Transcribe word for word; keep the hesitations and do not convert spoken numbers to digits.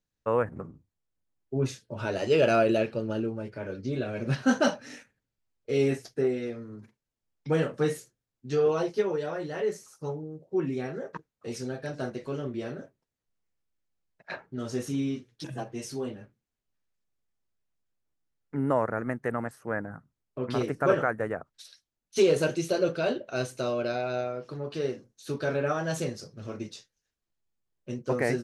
todo esto. Uy, ojalá llegara a bailar con Maluma y Karol G, la verdad. Este, bueno, pues yo al que voy a bailar es con Juliana, es una cantante colombiana. No sé si quizá te suena. No, realmente no me suena. Ok, Un artista bueno, local de allá. sí, es artista local, hasta ahora como que su carrera va en ascenso, mejor dicho. Ok, Entonces,